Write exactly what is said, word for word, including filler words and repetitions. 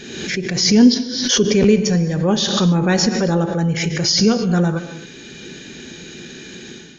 Planificacions s'utilitzen llavors com a base per a la planificació de la